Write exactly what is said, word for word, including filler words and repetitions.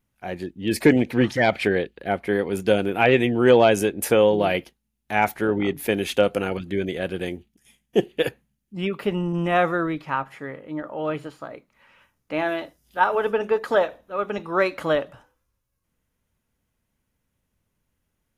I just you just couldn't recapture it after it was done, and I didn't even realize it until like after we had finished up and I was doing the editing. You can never recapture it, and you're always just like, damn it, that would have been a good clip. That would have been a great clip.